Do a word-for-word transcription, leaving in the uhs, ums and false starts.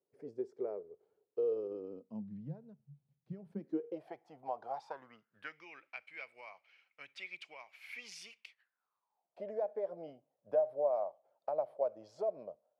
fils d'esclaves euh, en Guyane, qui ont fait que, effectivement, grâce à lui, De Gaulle a pu avoir un territoire physique qui lui a permis d'avoir à la fois des hommes